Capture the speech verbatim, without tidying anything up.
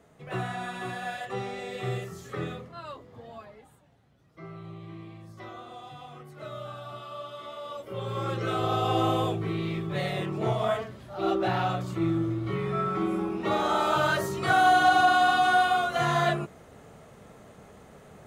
That is true. Oh, boys. Please don't go for long. We've been warned about you.